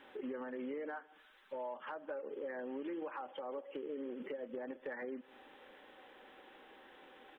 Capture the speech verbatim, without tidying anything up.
yamaniyiina oo hadda weli waxaa socodkii in intii ajaanib tahay